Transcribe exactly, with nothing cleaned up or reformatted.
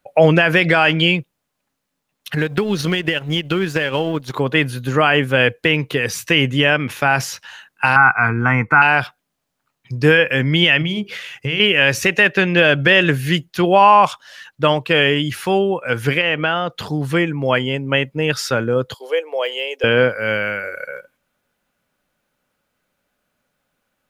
on avait gagné le douze mai dernier deux zéro du côté du Drive Pink Stadium face à l'Inter de Miami. Et euh, c'était une belle victoire. Donc, euh, il faut vraiment trouver le moyen de maintenir ça là, trouver le moyen de... Euh,